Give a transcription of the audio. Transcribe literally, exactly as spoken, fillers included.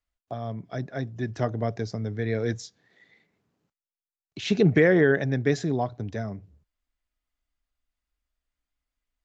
Um, I, I did talk about this on the video. It's she can barrier and then basically lock them down.